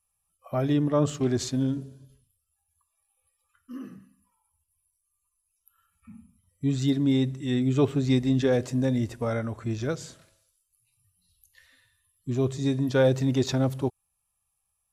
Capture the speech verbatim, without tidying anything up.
Ali İmran suresinin yüz yirmi yedi, yüz otuz yedinci ayetinden itibaren okuyacağız. yüz otuz yedinci ayetini geçen hafta okuduk.